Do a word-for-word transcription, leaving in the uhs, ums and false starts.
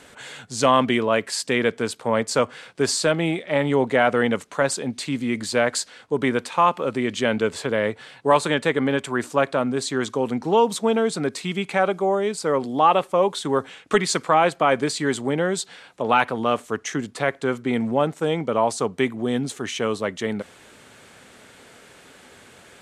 zombie-like state at this point. So this semi-annual gathering of press and T V execs will be the top of the agenda today. We're also going to take a minute to reflect on this year's Golden Globes winners in the T V categories. There are a lot of folks who were pretty surprised by this year's winners. The lack of love for True Detective being one thing, but also big wins for shows like Jane the